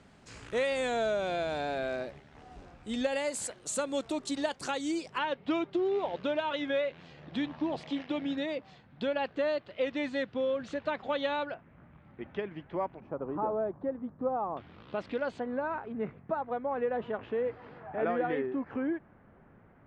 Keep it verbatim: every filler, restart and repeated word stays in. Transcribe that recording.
Et euh, il la laisse, sa moto qui l'a trahi à deux tours de l'arrivée d'une course qu'il dominait de la tête et des épaules. C'est incroyable. Et quelle victoire pour Chadrid. Ah ouais, quelle victoire. Parce que là, celle-là, il n'est pas vraiment allé la chercher. Elle Alors, lui arrive est... tout cru.